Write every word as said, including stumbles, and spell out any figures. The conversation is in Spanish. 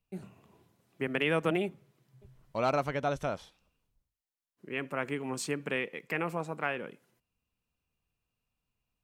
Bienvenido, Tony. Hola, Rafa, ¿qué tal estás? Bien, por aquí, como siempre. ¿Qué nos vas a traer hoy?